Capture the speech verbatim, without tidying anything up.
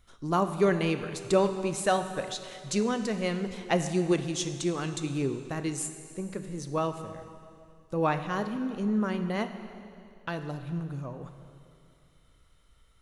Love your neighbors. Don't be selfish. Do unto him as you would he should do unto you. That is, think of his welfare. Though I had him in my net, I let him go.